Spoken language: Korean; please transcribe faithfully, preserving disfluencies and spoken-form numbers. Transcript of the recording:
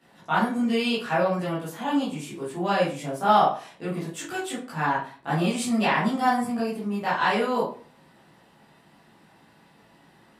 많은 분들이 가요광장을 또 사랑해주시고 좋아해주셔서 이렇게 또 축하 축하 많이 해주시는 게 아닌가 하는 생각이 듭니다. 아유